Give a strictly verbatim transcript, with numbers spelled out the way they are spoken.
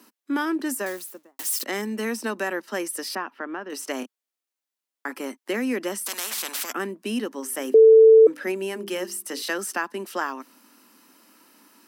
Mom deserves the best, and there's no better place to shop for Mother's Day. Market. They're your destination for unbeatable savings, from premium gifts to show-stopping flowers.